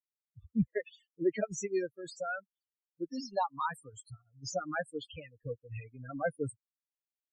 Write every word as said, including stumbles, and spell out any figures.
when they come see me the first time. But this is not my first time. It's not my first can of Copenhagen. Not my first